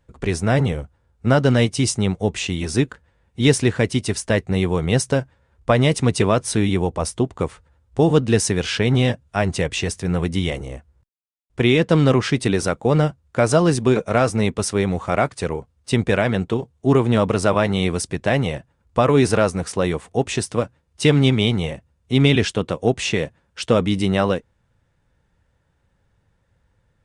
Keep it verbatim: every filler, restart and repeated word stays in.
К признанию, надо найти с ним общий язык, если хотите встать на его место, понять мотивацию его поступков, повод для совершения антиобщественного деяния. При этом нарушители закона, казалось бы, разные по своему характеру, темпераменту, уровню образования и воспитания, порой из разных слоев общества, тем не менее, имели что-то общее, что объединяло